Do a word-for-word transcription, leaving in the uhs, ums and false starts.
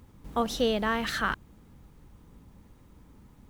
โอเคได้ค่ะ